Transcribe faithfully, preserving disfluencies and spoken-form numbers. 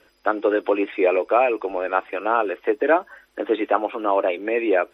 tanto de policía local como de nacional, etcétera. Necesitamos una hora y media